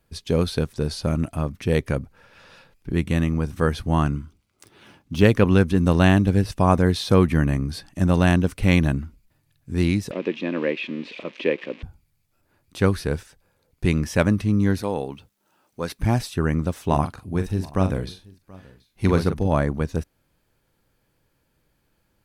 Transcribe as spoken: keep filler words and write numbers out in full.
Joseph, the son of Jacob, beginning with verse one. Jacob lived in the land of his father's sojournings, in the land of Canaan. These are the generations of Jacob. Joseph, being seventeen years old, was pasturing the flock with his brothers. He was a boy with a